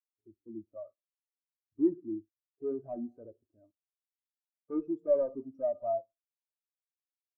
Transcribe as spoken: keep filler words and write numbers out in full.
is fully charged. Briefly, here's how you set up the camera. First, you start off with your tripod.